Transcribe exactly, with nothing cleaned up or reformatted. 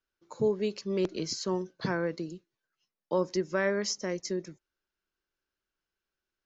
Djokovic made a song parody of the virus titled "Virus".